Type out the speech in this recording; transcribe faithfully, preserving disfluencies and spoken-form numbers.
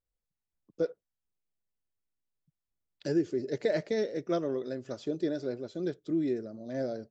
Pe- Es difícil. Es que, es que, eh, claro, lo- la inflación tiene eso, la inflación destruye la moneda,